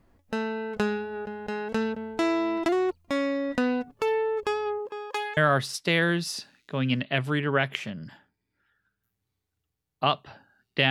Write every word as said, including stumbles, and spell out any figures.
There are stairs going in every direction. Up, down.